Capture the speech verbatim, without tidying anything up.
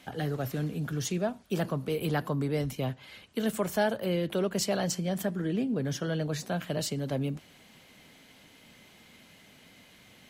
la educación inclusiva y la, y la convivencia, y reforzar eh, todo lo que sea la enseñanza plurilingüe, no solo en lenguas extranjeras, sino también